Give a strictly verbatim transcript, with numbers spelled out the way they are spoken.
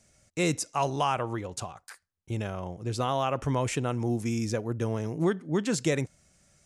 it's a lot of real talk. You know, there's not a lot of promotion on movies that we're doing. We're we're just getting